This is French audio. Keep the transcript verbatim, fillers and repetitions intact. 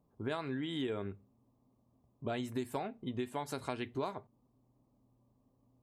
Verne, lui, euh, bah, il se défend, il défend sa trajectoire.